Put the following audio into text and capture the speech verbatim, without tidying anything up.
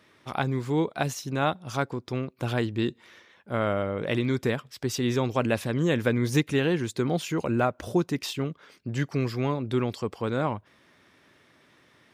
À nouveau, Hassina Rakoton Daraïbé. Euh, elle est notaire, spécialisée en droit de la famille. Elle va nous éclairer justement sur la protection du conjoint de l'entrepreneur.